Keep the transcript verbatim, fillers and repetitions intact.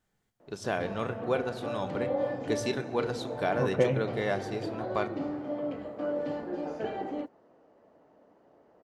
O sea, no recuerda su nombre, que sí recuerda su cara. De Ok. hecho, creo que así es una parte.